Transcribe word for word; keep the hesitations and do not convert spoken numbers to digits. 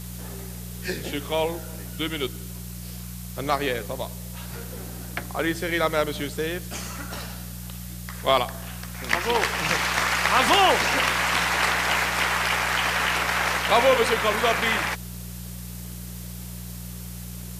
Monsieur Kroll, deux minutes. En arrière, ça va. Allez, serrez la main à Monsieur Steve. Voilà. Bravo. Bravo. Bravo, Monsieur Kroll, je vous en prie.